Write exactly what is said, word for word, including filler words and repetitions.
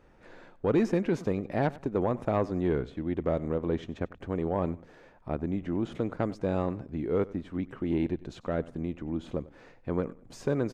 What is interesting, after the one thousand years, you read about in Revelation chapter twenty-one, uh, the New Jerusalem comes down, the earth is recreated, describes the New Jerusalem, and when sin and